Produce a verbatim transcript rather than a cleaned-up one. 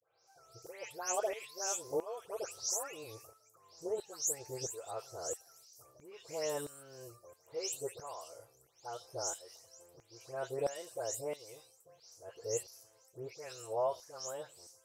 Nowadays, now the world full of screens. Motion thinkers if you're outside. You can take the car outside. You cannot do that inside, can you? That's it. You can walk somewhere.